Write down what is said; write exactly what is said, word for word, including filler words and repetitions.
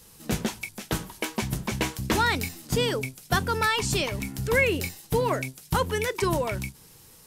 One, two, buckle my shoe. Three, four, open the door.